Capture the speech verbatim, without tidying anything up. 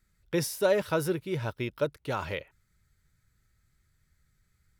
قصۂ خضر کی حقیقت کیا ہے؟